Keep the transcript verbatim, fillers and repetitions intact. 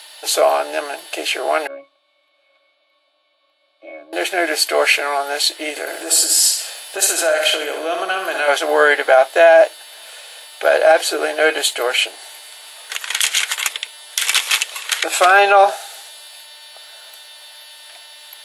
saw on them, in case you're wondering. And there's no distortion on this either. This is this is actually aluminum, and I was worried about that, but absolutely no distortion. The final